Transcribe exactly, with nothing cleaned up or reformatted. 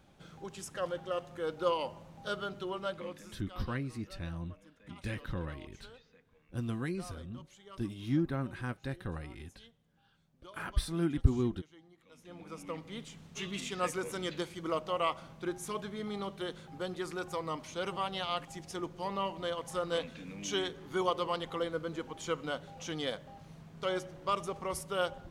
Uciskamy klatkę do ewentualnego to Crazy Town decorated. And the reason that you don't have decorated absolutely bewildered. Nie mógł zastąpić. Oczywiście na zlecenie defibrylatora, który co dwie minuty będzie zlecał nam przerwanie akcji w celu ponownej oceny, czy wyładowanie kolejne będzie potrzebne, czy nie. To jest bardzo proste.